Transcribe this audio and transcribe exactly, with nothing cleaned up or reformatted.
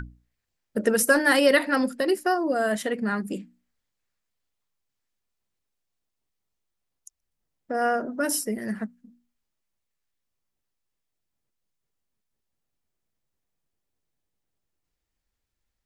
كنت بستنى اي رحلة مختلفة واشارك معاهم فيها. فبس يعني حتى.